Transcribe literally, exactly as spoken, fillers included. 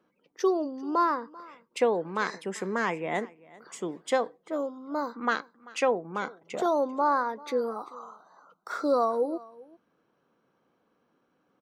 咒骂，咒骂就是骂人，诅咒，咒骂，骂，咒骂者，咒骂者，可恶。